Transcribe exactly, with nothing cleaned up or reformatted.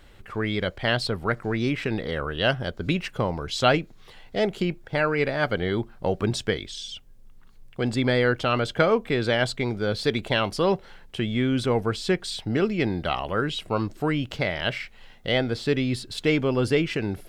create a passive recreation area at the Beachcomber site, and keep Harriet Avenue open space. Quincy Mayor Thomas Koch is asking the City Council to use over six million dollars from free cash and the city's stabilization